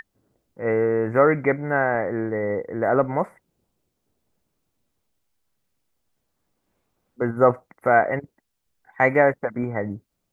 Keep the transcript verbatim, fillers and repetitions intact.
آه، جار الجبنة اللي, اللي قلب مصر. بالظبط، فانت حاجة شبيهة دي.